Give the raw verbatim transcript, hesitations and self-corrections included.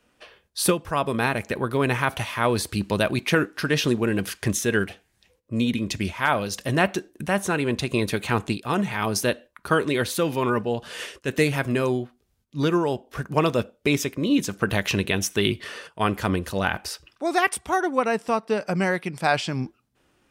so problematic that we're going to have to house people that we tr- traditionally wouldn't have considered needing to be housed. And that that's not even taking into account the unhoused that currently are so vulnerable that they have no literal, one of the basic needs of protection against the oncoming collapse. Well, that's part of what I thought the American Fashion